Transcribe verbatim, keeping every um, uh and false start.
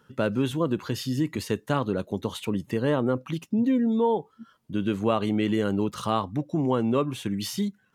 Pas besoin de préciser que cet art de la contorsion littéraire n'implique nullement de devoir y mêler un autre art beaucoup moins noble, celui-ci,